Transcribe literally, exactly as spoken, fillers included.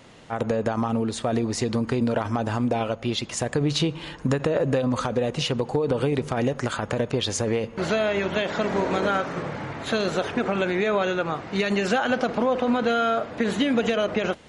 د دامان ولسوالۍ اوسیدونکی نور احمد هم د هغه پیښې کیسه کوي چې دته د مخابراتي شبکو د غیر فعالیت له خطره پیښه شوې. زه یو ځای خلکو مزه څه زخمي کړلم ویې واللم، یعنې زه هلته پروت وم د پنځه نیمې بجې راپېښه.